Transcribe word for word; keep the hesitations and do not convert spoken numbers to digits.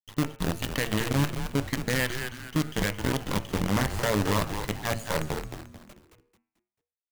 troupes italiennes occupèrent toute la côte entre Massaoua et Asab.